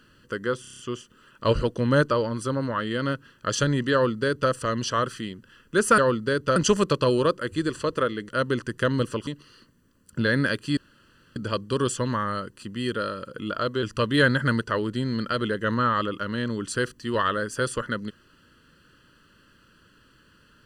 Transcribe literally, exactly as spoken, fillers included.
تجسس او حكومات او انظمه معينه عشان يبيعوا الداتا، فمش عارفين لسه يبيعوا الداتا. نشوف التطورات اكيد الفتره اللي قبل تكمل في الخي، لان اكيد هتضر سمعه كبيره اللي قبل. طبيعي ان احنا متعودين من قبل يا جماعه على الامان والسيفتي، وعلى اساسه احنا بن